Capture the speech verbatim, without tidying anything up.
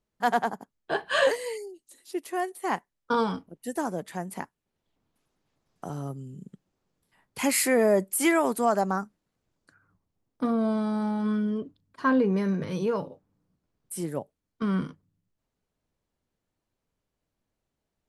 是川菜，嗯，我知道的川菜。嗯，它是鸡肉做的吗？嗯，它里面没有。鸡肉。嗯，